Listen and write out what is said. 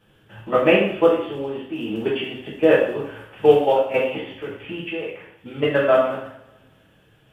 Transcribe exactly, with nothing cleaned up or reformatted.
remains what it's always been, which is to go for a strategic minimum